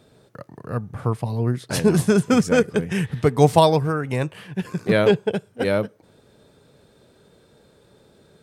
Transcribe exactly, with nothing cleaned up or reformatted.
her followers. I know, exactly. But go follow her again. Yep. Yep.